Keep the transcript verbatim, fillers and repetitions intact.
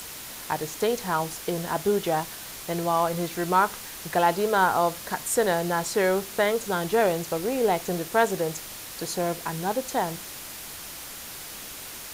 at the State House in Abuja. Meanwhile, in his remark, Galadima of Katsina, Nasiru thanked Nigerians for re-electing the president to serve another term.